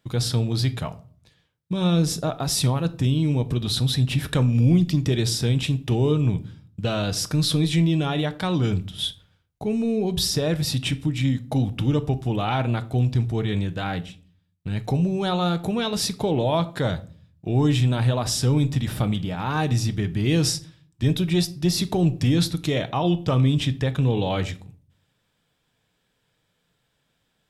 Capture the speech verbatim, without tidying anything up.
educação musical. Mas a, a senhora tem uma produção científica muito interessante em torno das canções de ninar e acalantos. Como observa esse tipo de cultura popular na contemporaneidade? Né? Como ela, como ela se coloca hoje na relação entre familiares e bebês dentro de, desse contexto que é altamente tecnológico?